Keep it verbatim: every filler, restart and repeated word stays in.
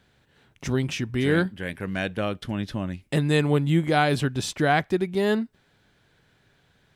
drinks your beer. Drank, drank our Mad Dog twenty twenty. And then when you guys are distracted again,